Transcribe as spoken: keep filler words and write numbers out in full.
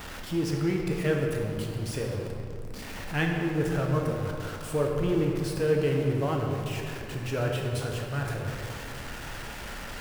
He has agreed to everything, Kitty said. Angry with her mother for appealing to Sergei Ivanovich to judge in such a matter,